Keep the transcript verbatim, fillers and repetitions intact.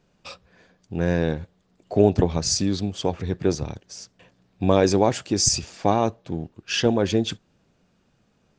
né, contra o racismo sofre represálias. Mas eu acho que esse fato chama a gente